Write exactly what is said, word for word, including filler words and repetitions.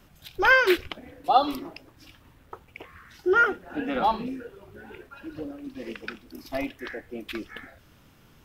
Mom. Mom. Mom. इधर इधर इधर साइड पे करते हैं फिर